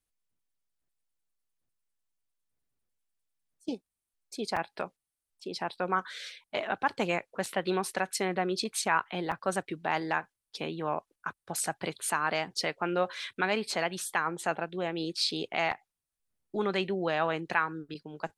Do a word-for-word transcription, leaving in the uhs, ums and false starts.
Sì, sì certo, sì certo, ma, ehm, a parte che questa dimostrazione d'amicizia è la cosa più bella che io a possa apprezzare, cioè quando magari c'è la distanza tra due amici e uno dei due o entrambi comunque